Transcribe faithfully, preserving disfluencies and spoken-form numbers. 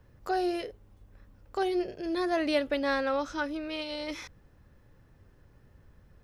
ก้อยก้อยน่าจะเรียนไปนานแล้วอะค่ะพี่เมย์